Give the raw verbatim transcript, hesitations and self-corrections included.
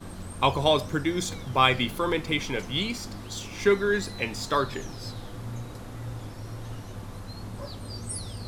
Alcohol is produced by the fermentation of yeast, sugars, and starches.